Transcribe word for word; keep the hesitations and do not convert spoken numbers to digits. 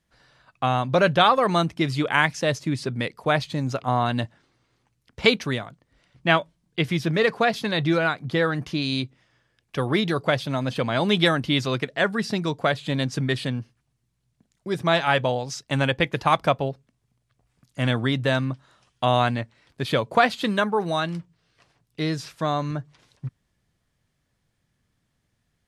Um, but a dollar a month gives you access to submit questions on Patreon. Now, if you submit a question, I do not guarantee to read your question on the show. My only guarantee is to look at every single question and submission with my eyeballs, and then I pick the top couple and I read them on the show. Question number one is from